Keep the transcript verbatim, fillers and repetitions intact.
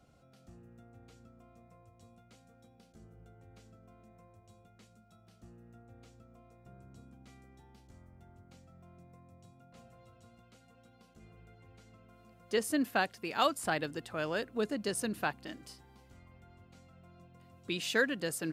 Disinfect the outside of the toilet with a disinfectant. Be sure to disinfect